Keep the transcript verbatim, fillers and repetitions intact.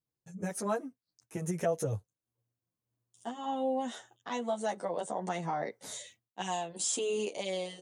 Next one, Kinty Kelto. Oh, I love that girl with all my heart. Um, she is